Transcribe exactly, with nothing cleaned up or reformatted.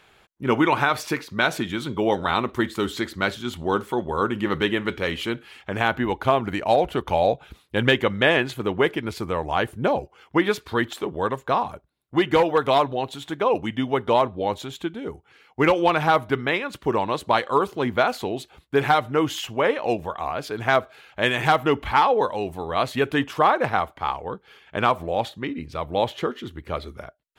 You know, we don't have six messages and go around and preach those six messages word for word and give a big invitation and have people come to the altar call and make amends for the wickedness of their life. No, we just preach the word of God. We go where God wants us to go. We do what God wants us to do. We don't want to have demands put on us by earthly vessels that have no sway over us and have and have no power over us, yet they try to have power. And I've lost meetings. I've lost churches because of that.